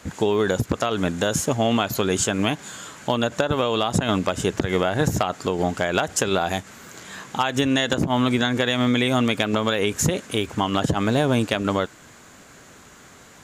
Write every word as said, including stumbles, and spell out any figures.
Covid अस्पताल में दस, होम आइसोलेशन में उनहत्तर व उल्लास एवं उनपा क्षेत्र के बाहर सात लोगों का इलाज चल रहा है। आज इन नए दस मामलों की जानकारी हमें मिली है, उनमें कैंप नंबर एक से एक मामला शामिल है। वहीं कैंप नंबर